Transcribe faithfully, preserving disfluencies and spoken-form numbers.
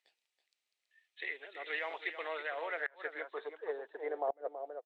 Sí, nosotros llevamos tiempo, no desde ahora, desde hace tiempo se, eh, se tiene más o menos, más o menos